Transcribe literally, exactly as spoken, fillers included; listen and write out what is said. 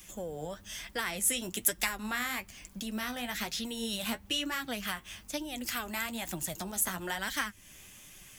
โหหลายสิ่งกิจกรรมมากดีมากเลยนะคะที่นี่แฮปปี้มากเลยค่ะถ้างั้นคราวหน้าเนี่ยสงสัยต้องมาซ้ำแล้วล่ะค่ะ